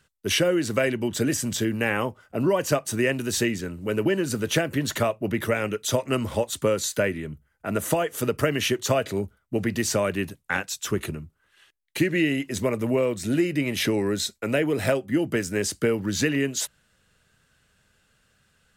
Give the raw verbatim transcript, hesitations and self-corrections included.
The show is available to listen to now and right up to the end of the season, when the winners of the Champions Cup will be crowned at Tottenham Hotspur Stadium and the fight for the Premiership title will be decided at Twickenham. Q B E is one of the world's leading insurers and they will help your business build resilience